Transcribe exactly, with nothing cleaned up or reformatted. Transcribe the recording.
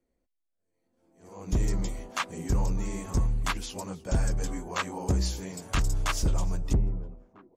You don't need me, and you don't need him. You just want a bag, baby, why you always fiending? Said I'm a demon.